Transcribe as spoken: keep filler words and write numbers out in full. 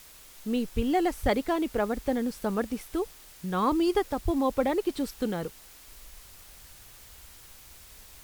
మీ పిల్లల సరికాని ప్రవర్తనను సమర్థిస్తూ నా మీద తప్పు మోపడానికి చూస్తున్నారు.